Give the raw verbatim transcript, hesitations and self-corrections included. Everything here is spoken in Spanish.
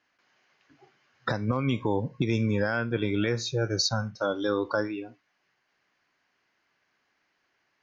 Canónigo y dignidad de la iglesia de Santa Leocadia.